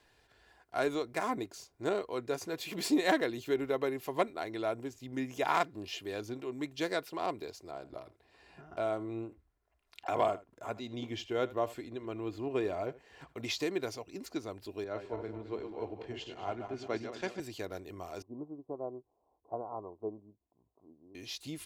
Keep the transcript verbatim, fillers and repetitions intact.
Also gar nichts, ne? Und das ist natürlich ein bisschen ärgerlich, wenn du da bei den Verwandten eingeladen bist, die milliardenschwer sind und Mick Jagger zum Abendessen einladen. Ähm, aber hat ihn nie gestört, war für ihn immer nur surreal. Und ich stelle mir das auch insgesamt surreal vor, wenn du so im europäischen Adel bist, weil die treffen sich ja dann immer. Also die müssen sich ja dann, keine Ahnung, wenn die Stief